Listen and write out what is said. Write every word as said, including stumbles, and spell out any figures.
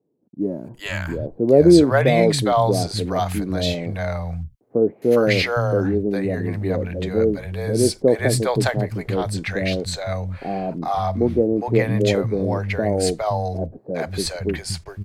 Yeah. Yeah. Yeah. So ready, yeah, so ready expels, expels is rough unless you know for sure, for sure that you're going to be able to do it, but it is it is still technically concentration. So um, we'll get into, we'll get into it more during the spell episode because we're